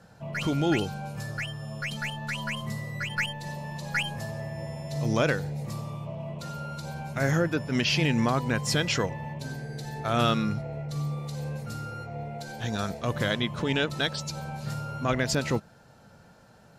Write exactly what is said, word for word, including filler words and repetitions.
Cool move. A letter. I heard that the machine in Magnet Central. Um... Hang on. Okay, I need Queen up next. Magnet Central.